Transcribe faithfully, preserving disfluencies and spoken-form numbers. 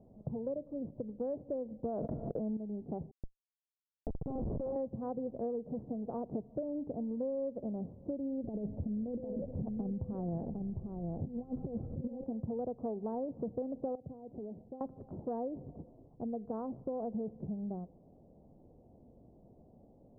politically subversive books in the New Testament. Paul shares how these early Christians ought to think and live in a city that is committed to empire. Empire. He wants their civic and political life within Philippi to reflect Christ and the gospel of his kingdom.